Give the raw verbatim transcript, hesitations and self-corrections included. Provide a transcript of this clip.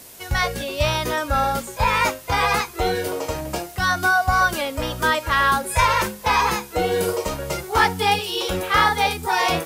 Too many animals. Come along and meet my pals. What they eat, how they play.